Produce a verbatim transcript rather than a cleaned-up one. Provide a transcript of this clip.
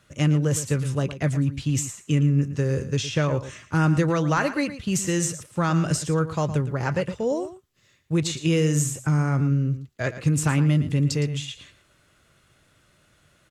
and a list of like every piece in the, the show. Um, there were a lot of great pieces from a store called The Rabbit Hole, which is um, a consignment vintage